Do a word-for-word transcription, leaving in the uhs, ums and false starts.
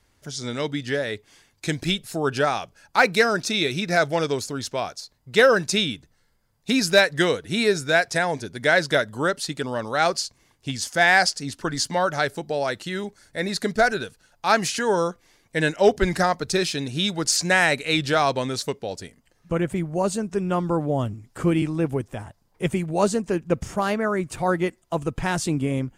Jefferson and O B J compete for a job, I guarantee you he'd have one of those three spots. Guaranteed. He's that good. He is that talented. The guy's got grips. He can run routes. He's fast. He's pretty smart, high football I Q, and he's competitive. I'm sure in an open competition, he would snag a job on this football team. But if he wasn't the number one, could he live with that? If he wasn't the, the primary target of the passing game,